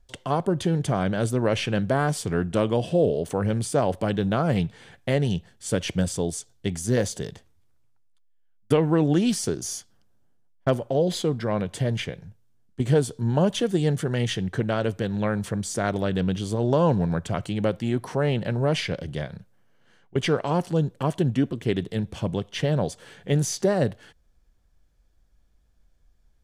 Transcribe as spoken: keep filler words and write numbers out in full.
opportune time as the Russian ambassador dug a hole for himself by denying any such missiles existed. The releases have also drawn attention because much of the information could not have been learned from satellite images alone when we're talking about the Ukraine and Russia again, which are often, often duplicated in public channels. Instead,